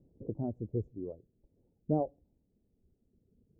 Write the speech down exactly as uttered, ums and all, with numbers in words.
the concentricity right. Now,